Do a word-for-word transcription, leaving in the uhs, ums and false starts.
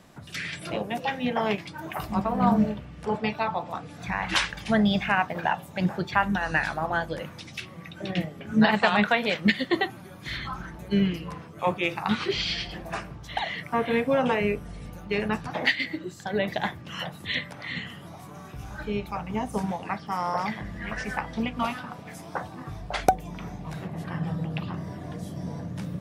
สิวไม่ค่อยมีเลยเราต้องลองลบเมคอัพก่อนใช่วันนี้ทาเป็นแบบเป็นคุชชั่นมาหนามากๆเลยน่าจะไม่ค่อยเห็นอืมโอเคค่ะเราจะไม่พูดอะไรเยอะนะคะเอาเลยค่ะโอเคขออนุญาตสวมหมวกนะคะศีรษะขึ้นเล็กน้อยค่ะ